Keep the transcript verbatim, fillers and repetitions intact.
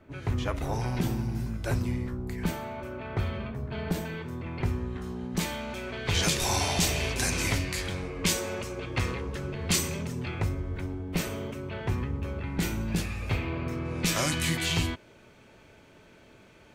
J'apprends ta nuque. J'apprends ta nuque. Un cul qui